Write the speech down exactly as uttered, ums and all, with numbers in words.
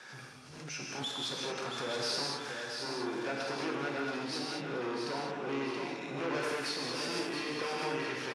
Je pense que ça peut être intéressant d'introduire l'Indonésie dans nos réflexions ici et dans les réflexions.